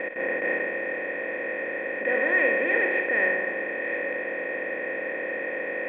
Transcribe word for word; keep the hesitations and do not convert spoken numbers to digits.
Давай, девочка.